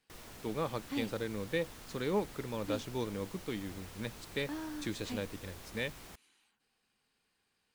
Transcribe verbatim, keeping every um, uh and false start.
が発見されるので、はい、それを車のダッシュボードに置くというふうにねして駐車しないといけないんですね。